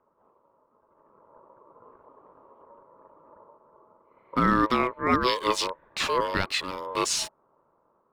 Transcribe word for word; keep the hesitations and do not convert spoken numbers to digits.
There really isn't too much in this.